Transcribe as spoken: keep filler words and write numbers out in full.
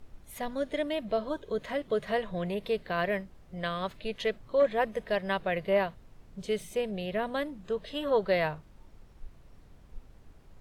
समुद्र में बहुत उथल-पुथल होने के कारण नाव की ट्रिप को रद्द करना पड़ गया, जिससे मेरा मन दुखी हो गया।